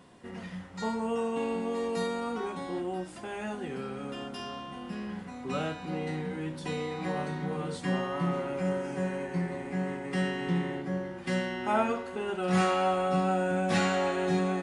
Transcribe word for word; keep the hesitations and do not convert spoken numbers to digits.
Horrible failure, let me retain what was mine. How could I?